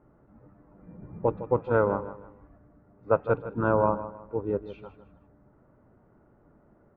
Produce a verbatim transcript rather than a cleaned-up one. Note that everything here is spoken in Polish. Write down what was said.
Odpoczęła, zaczerpnęła powietrza.